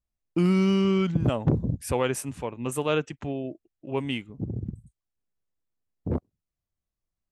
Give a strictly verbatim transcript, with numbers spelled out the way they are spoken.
Uh, não, isso é o Harrison Ford, mas ele era tipo o amigo.